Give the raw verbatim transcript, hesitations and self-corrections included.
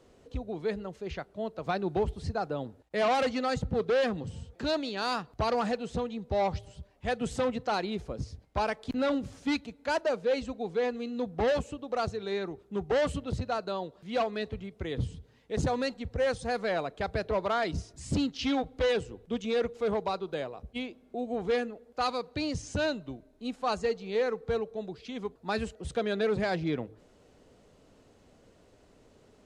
que o governo não fecha a conta, vai no bolso do cidadão. É hora de nós podermos caminhar para uma redução de impostos, redução de tarifas, para que não fique cada vez o governo indo no bolso do brasileiro, no bolso do cidadão, via aumento de preço. Esse aumento de preço revela que a Petrobras sentiu o peso do dinheiro que foi roubado dela. E o governo estava pensando em fazer dinheiro pelo combustível, mas os, os caminhoneiros reagiram.